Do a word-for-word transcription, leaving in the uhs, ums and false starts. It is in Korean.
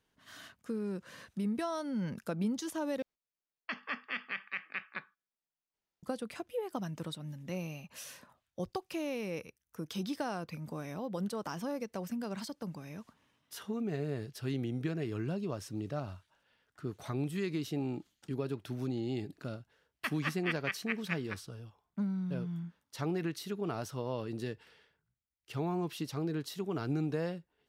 그 민변 그러니까 민주사회를 국가적 협의회가 만들어졌는데 어떻게 그 계기가 된 거예요? 먼저 나서야겠다고 생각을 하셨던 거예요? 처음에 저희 민변에 연락이 왔습니다. 그 광주에 계신 유가족 두 분이 그러니까 두 희생자가 친구 사이였어요. 음. 장례를 치르고 나서 이제 경황 없이 장례를 치르고 났는데